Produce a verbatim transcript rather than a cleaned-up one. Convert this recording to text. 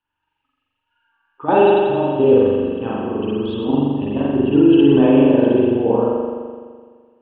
Christ taught daily in the Temple of Jerusalem, and yet the Jews remained as before